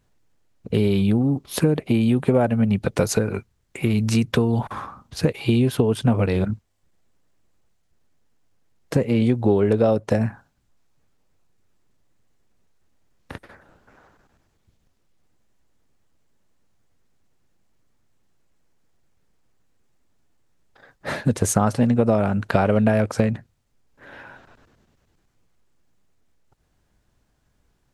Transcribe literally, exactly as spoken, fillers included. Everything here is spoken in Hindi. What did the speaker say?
एयू? सर एयू के बारे में नहीं पता सर। एजी तो, सर एयू सोचना पड़ेगा। सर एयू गोल्ड का होता है। अच्छा, सांस लेने के दौरान कार्बन डाइऑक्साइड।